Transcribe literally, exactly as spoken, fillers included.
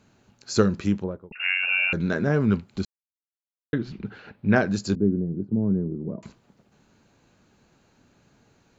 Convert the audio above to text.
certain people like okay, not, not even the, the not just the bigger names, the smaller names as well.